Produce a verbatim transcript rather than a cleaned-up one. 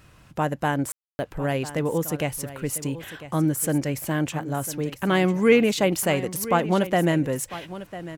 by the band Parade. They were also guests of Christie on the Sunday soundtrack last week. And I am really ashamed to say that despite one of their members